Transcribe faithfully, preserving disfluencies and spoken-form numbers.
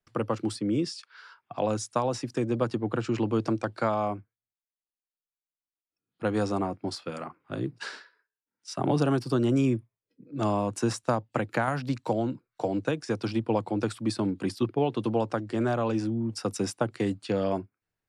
prepáč, musím ísť, ale stále si v tej debate pokračuješ, lebo je tam taká previazaná atmosféra. Hej? Samozrejme, toto není uh, cesta pre každý kon, kontext, ja to vždy podľa kontextu by som pristupoval, toto bola tak generalizujúca cesta, keď uh,